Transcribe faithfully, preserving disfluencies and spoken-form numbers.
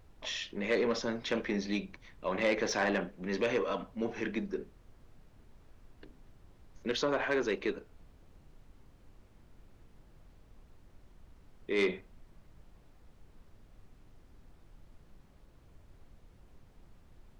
نهائي مثلا تشامبيونز ليج او نهائي كاس عالم، بالنسبه لي هيبقى مبهر جدا. نفسي احضر حاجه زي كده. ايه؟